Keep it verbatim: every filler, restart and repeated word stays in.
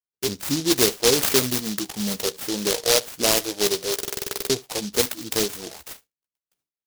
Im Zuge der vollständigen Dokumentation der Ortslage wurde das Friedhof komplett untersucht.